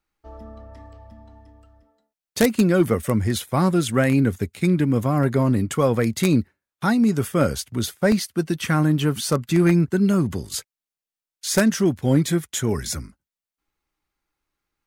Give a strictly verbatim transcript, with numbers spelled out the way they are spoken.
Taking over from his father's reign of the Kingdom of Aragon in twelve eighteen, Jaime the First was faced with the challenge of subduing the nobles. Central point of tourism.